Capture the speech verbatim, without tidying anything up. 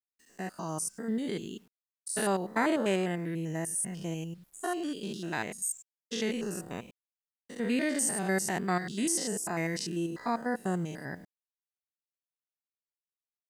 that calls for nudity. So right away when I'm reading this, I'm getting slightly itchy eyes. Shady was away. The reader discovers that Mark used his fire to be a proper filmmaker.